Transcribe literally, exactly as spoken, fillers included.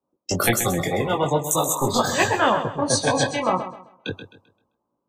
Du kriegst so Migräne, aber sonst ist alles gut. Ach, ja, genau, das, das ist prima.